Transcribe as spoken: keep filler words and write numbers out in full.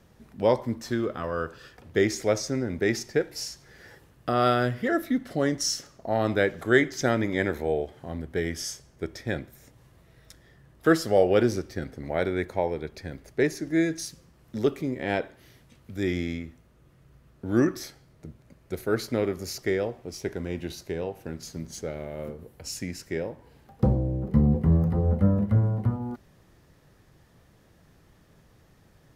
Welcome to our bass lesson and bass tips. Uh, here are a few points on that great sounding interval on the bass, the tenth. First of all, what is a tenth and why do they call it a tenth? Basically, it's looking at the root, the, the first note of the scale. Let's take a major scale, for instance, uh, a C scale.